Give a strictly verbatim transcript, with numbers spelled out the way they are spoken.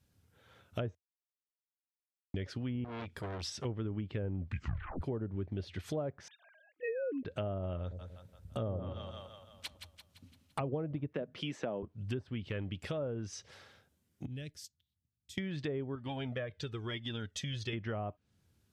I next week or over the weekend recorded with Mister Flex. Uh, uh, I wanted to get that piece out this weekend because next Tuesday we're going back to the regular Tuesday drop.